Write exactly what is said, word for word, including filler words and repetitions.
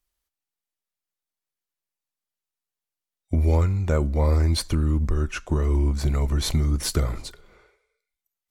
One that winds through birch groves and over smooth stones.